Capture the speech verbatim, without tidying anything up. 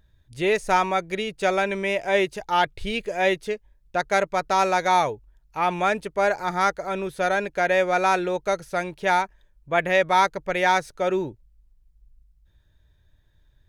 जे सामग्री चलनमे अछि आ ठीक अछि तकर पता लगाउ आ मञ्च पर अहाँक अनुसरण करयवला लोकक सङ्ख्या बढ़यबाक प्रयास करू।